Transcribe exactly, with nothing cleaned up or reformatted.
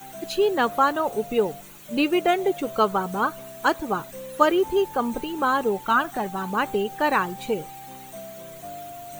પછી નફાનો ઉપયોગ ડિવિડન્ડ ચૂકવવામાં અથવા ફરીથી કંપનીમાં રોકાણ કરવા માટે કરાય છે.